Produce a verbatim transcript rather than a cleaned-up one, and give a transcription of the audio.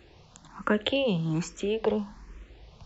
а какие есть игры